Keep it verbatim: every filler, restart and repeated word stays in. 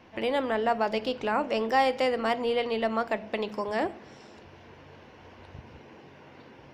அப்படியே நம்ம நல்லா வதக்கிக்கலாம். வெங்காயத்தை இது மாதிரி நீள நீளமாக கட் பண்ணிக்கோங்க.